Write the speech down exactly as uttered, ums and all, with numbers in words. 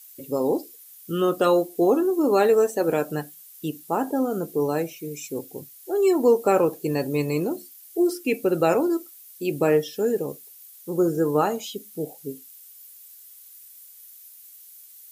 волос, но та упорно вываливалась обратно и падала на пылающую щеку. У нее был короткий надменный нос, узкий подбородок и большой рот, вызывающий пухлый.